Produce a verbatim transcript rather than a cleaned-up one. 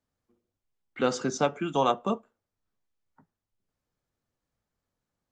Tu placerais ça plus dans la pop?